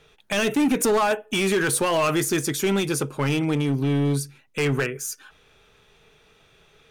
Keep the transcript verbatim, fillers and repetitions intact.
And I think it's a lot easier to swallow. Obviously, it's extremely disappointing when you lose a race.